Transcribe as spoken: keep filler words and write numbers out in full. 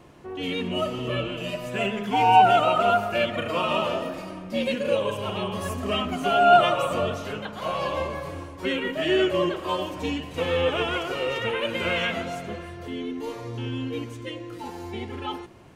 Die Mutter den Kopf, die brach, die Großmaus trank so nach solchen auf. Wer will nun auf die Töchter lässt, die Mutter mit den Kopf, die brach,